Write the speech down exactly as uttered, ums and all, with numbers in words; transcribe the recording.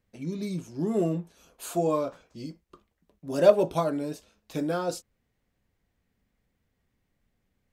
And you leave room for you, whatever partners to now